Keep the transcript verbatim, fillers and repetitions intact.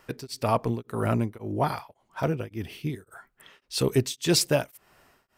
get to stop and look around and go, wow, how did I get here? So it's just that